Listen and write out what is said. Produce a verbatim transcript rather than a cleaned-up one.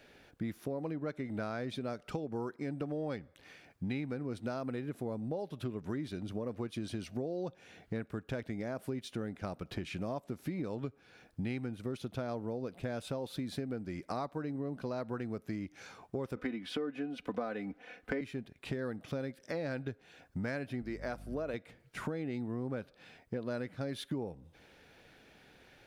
be formally recognized in October in Des Moines. Niemann was nominated for a multitude of reasons, one of which is his role in protecting athletes during competition. Off the field, Niemann's versatile role at Cass Health sees him in the operating room, collaborating with the orthopedic surgeons, providing patient care in clinics, and managing the athletic training room at Atlantic High School.